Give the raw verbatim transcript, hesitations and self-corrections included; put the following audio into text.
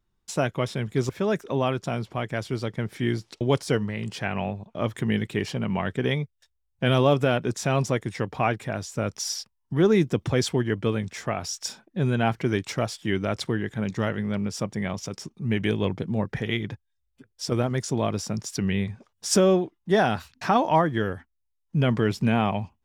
That question because I feel like a lot of times podcasters are confused what's their main channel of communication and marketing. And I love that it sounds like it's your podcast that's really the place where you're building trust. And then after they trust you, that's where you're kind of driving them to something else that's maybe a little bit more paid. So that makes a lot of sense to me. So, yeah, how are your numbers now?